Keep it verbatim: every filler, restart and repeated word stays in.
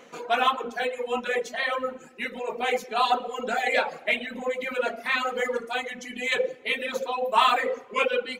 But I'm going to tell you one day, children, you're going to face God one day, and you're going to give an account of everything that you did in this whole body, whether it be